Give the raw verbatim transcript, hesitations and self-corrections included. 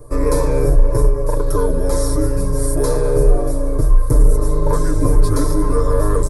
I can't watch it in the ass.